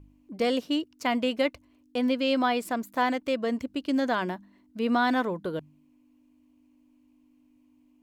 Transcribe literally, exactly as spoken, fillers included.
ഡൽഹി, ചണ്ഡീഗഢ് എന്നിവയുമായി സംസ്ഥാനത്തെ ബന്ധിപ്പിക്കുന്നതാണ് വിമാന റൂട്ടുകൾ.